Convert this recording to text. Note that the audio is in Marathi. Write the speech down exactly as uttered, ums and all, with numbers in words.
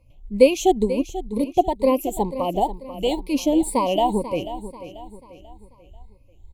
देशदूत वृत्तपत्राचे संपादक देवकिशन सारडा होते.